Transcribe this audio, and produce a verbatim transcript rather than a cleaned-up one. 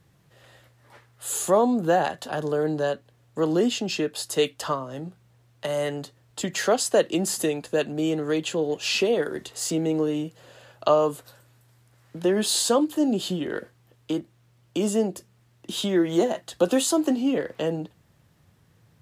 From that, I learned that relationships take time, and to trust that instinct that me and Rachel shared, seemingly, of there's something here. It isn't here yet, but there's something here, and